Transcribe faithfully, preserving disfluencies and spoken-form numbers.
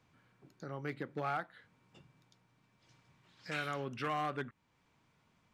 and I'll make it black, and I will draw the